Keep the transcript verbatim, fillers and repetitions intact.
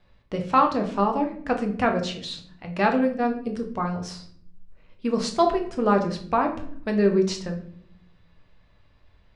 They found their father cutting cabbages and gathering them into piles. He was stopping to light his pipe when they reached him.